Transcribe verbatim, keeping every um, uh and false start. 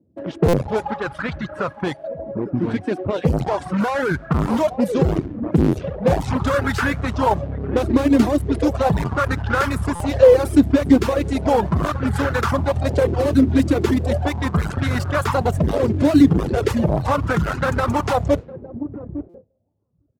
Ich wird jetzt richtig zerfickt. Du kriegst jetzt mal richtig aufs Maul. Nottensohn. Menschenturm, ich leg dich um. Nach meinem Hausbesuch erlebt meine kleine Sis ihre erste Vergewaltigung. Nottensohn, jetzt kommt doch nicht ein ordentlicher Beat. Ich ficke dich, wie ich gestern das blaue Volleyball erfiel. Handwerk an deiner Mutter.